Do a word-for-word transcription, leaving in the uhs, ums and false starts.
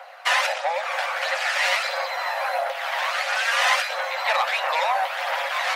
Izquierda cinco.